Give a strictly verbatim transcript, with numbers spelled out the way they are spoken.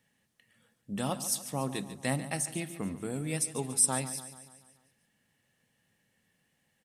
Dobbs frauded then escaped from various oversights.